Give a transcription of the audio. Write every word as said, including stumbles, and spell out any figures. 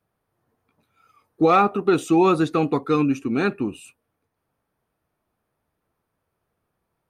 Quatro pessoas estão tocando instrumentos?